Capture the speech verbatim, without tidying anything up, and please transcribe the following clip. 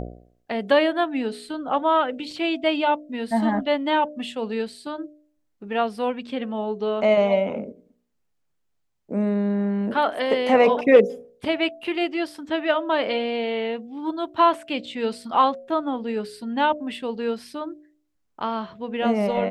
E, dayanamıyorsun ama bir şey de Aha. yapmıyorsun ve ne yapmış oluyorsun? Bu biraz zor bir kelime oldu. Ee, hmm, Ka- te- e, o tevekkül. tevekkül ediyorsun tabii ama e, bunu pas geçiyorsun, alttan alıyorsun. Ne yapmış oluyorsun? Ah, bu biraz zor. Ee,